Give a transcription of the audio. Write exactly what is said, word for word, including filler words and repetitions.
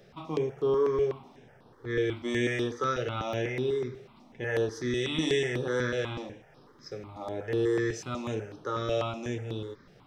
को बेकरारी कैसी है, संभाले समझता नहीं।